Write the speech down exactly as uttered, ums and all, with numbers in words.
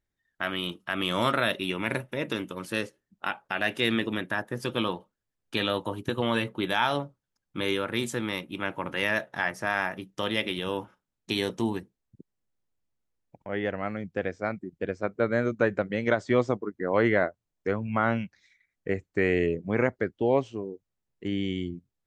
a mi, a mi honra y yo me respeto. Entonces, a- ahora que me comentaste eso, que lo, que lo cogiste como descuidado, me dio risa y me, y me acordé a, a esa historia que yo, que yo tuve. Oye, hermano, interesante, interesante anécdota y también graciosa porque, oiga, usted es un man, este, muy respetuoso